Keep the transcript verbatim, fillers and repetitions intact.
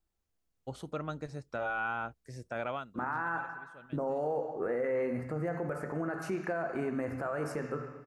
o Superman que se está, que se está grabando. ¿Qué te parece Ma, visualmente? no, eh, en estos días conversé con una chica y me estaba diciendo